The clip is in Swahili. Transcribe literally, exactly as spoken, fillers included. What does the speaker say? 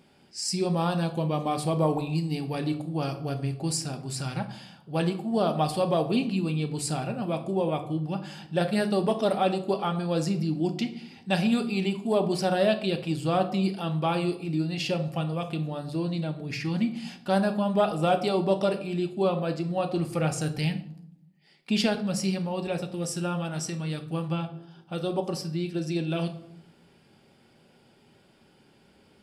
Sio maana kwamba maswahaba wengine walikuwa wamekosa busara. Walikuwa maswahaba wengi wenye busara na wakuwa wakubwa, lakini hata Abubakar alikuwa amewazidi wote, na hiyo ilikuwa busara yake ya kizati ambayo ilionyesha mfano wake mwanzoni na mwishoni, kana kwamba dhati ya Abubakar ilikuwa majmuatul farasatain. Kisha Masihi Maud alayhi salatu wasalam anasema ya kwamba Abubakar Siddiq radhiyallahu